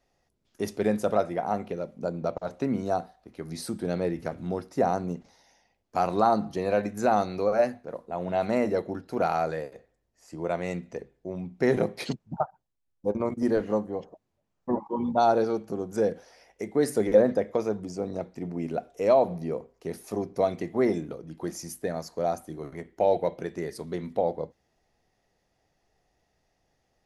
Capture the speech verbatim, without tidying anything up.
esperienza pratica anche da, da- da parte mia, perché ho vissuto in America molti anni, parlando, generalizzando, eh, però la- una media culturale sicuramente un pelo più bassa, per non dire proprio profondare sotto lo zero. E questo chiaramente a cosa bisogna attribuirla? È ovvio che è frutto anche quello di quel sistema scolastico che poco ha preteso, ben poco